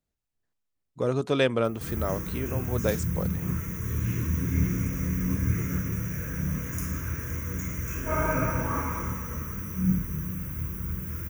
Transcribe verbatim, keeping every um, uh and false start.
Agora que eu tô lembrando do final aqui, eu não vou dar spoiler.